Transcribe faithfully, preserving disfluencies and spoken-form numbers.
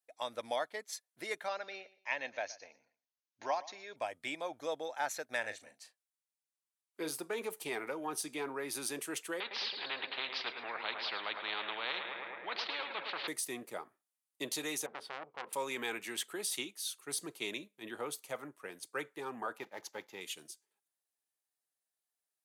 on the markets, the economy, and investing. Brought to you by B M O Global Asset Management. As the Bank of Canada once again raises interest rates and indicates that more hikes are likely on the way, what's the outlook for fixed income? In today's episode, portfolio managers Chris Heeks, Chris McKinney, and your host Kevin Prince break down market expectations.